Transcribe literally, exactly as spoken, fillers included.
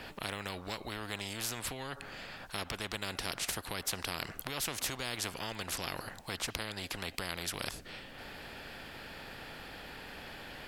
I don't know what we were going to use them for, uh, but they've been untouched for quite some time. We also have two bags of almond flour, which apparently you can make brownies with.